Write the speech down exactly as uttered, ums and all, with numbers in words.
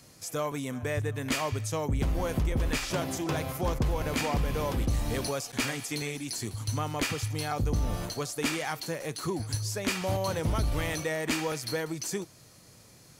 Story embedded in oratory, I'm worth giving a shot to like fourth quarter Robert Horry. It was nineteen eighty-two, mama pushed me out the womb. What's the year after a coup? Same morning, my granddaddy was buried too.